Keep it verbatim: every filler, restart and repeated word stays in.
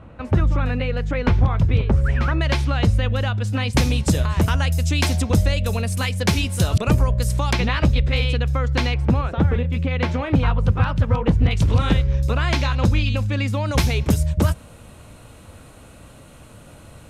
I'm still trying to nail a trailer park bitch. I met a slut and said, what up, it's nice to meet ya. I like to treat you to a Fago and a slice of pizza, but I'm broke as fuck and I don't get paid till the first of next month. Sorry. But if you care to join me, I was about to roll this next blunt, but I ain't got no weed, no Phillies or no papers. Plus